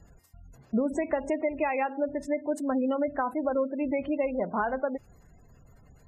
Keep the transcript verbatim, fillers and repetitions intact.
दूसरे कच्चे तेल के आयात में पिछले कुछ महीनों में काफी बढ़ोतरी देखी गई है। भारत अब